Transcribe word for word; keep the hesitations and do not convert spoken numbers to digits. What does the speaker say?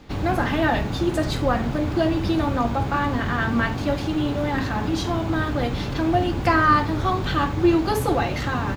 นอกจากให้เราพี่จะชวนเพื่อนๆพี่ๆน้องๆป้าๆนะอามาเที่ยวที่นี่ด้วยนะคะพี่ชอบมากเลยทั้งบริการทั้งห้องพักวิวก็สวยค่ะ